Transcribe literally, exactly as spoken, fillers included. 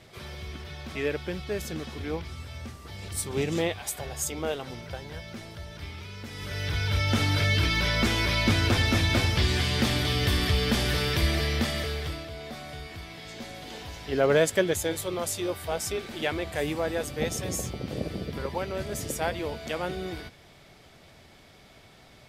Y de repente se me ocurrió subirme hasta la cima de la montaña. Y la verdad es que el descenso no ha sido fácil y ya me caí varias veces. Pero bueno, es necesario. Ya van